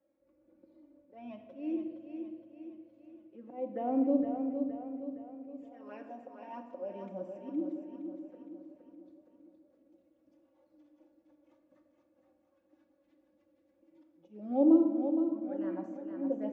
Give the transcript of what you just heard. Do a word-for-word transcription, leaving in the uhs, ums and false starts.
Vem aqui, aqui, aqui, e vai dando, dando, dando, dando pinceladas aleatórias assim, assim, assim. De uma, uma, olhar na segunda,